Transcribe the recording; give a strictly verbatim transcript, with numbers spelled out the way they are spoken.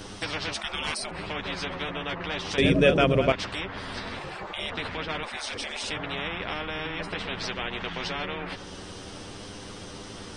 Troszeczkę do lasu wchodzi ze względu na kleszcze i inne tam robaczki. I tych pożarów jest rzeczywiście mniej, ale jesteśmy wzywani do pożarów.